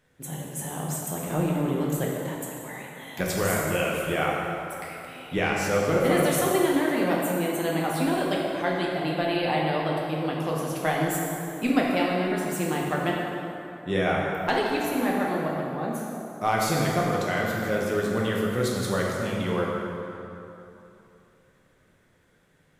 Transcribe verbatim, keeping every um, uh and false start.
Inside of his house. It's like, oh, you know what he looks like, but that's like where he lives. That's where I live, yeah. It's creepy. Yeah, so... But it is, there's something unnerving about seeing the inside of my house. You know that, like, hardly anybody I know, like, even my closest friends, even my family members have seen my apartment? Yeah. I think you've seen my apartment, what, like, once? Uh, I've seen it a couple of times, because there was one year for Christmas where I cleaned your...